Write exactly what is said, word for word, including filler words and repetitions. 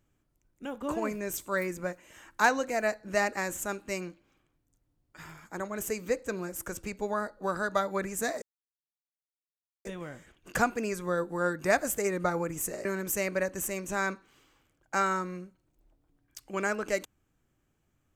no, go coin ahead. this phrase, but I look at it, that as something, I don't want to say victimless, because people were, were hurt by what he said. They were. Companies were, were devastated by what he said. You know what I'm saying? But at the same time, um, when I look at